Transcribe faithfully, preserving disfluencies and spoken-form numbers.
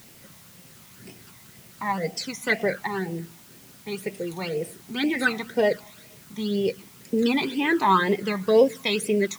uh, two separate, um, basically, ways. Then you're going to put the minute hand on. They're both facing the